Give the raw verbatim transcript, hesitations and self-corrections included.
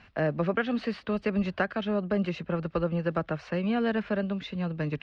Bo wyobrażam sobie, sytuacja będzie taka, że odbędzie się prawdopodobnie debata w Sejmie, ale referendum się nie odbędzie.